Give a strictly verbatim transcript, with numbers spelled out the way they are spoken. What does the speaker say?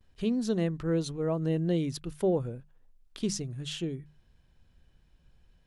Kings and emperors were on their knees before her, kissing her shoe.